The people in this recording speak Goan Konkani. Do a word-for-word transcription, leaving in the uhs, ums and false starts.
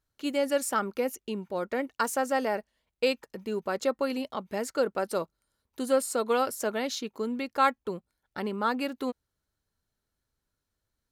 कितें जर सामकेंच इम्पोर्टंट आसा जाल्यार एक दिवपाचे पयलीं अभ्यास करपाचो, तुजो सगळो सगळें शिकून बी काड तूं आनी मागीर तूं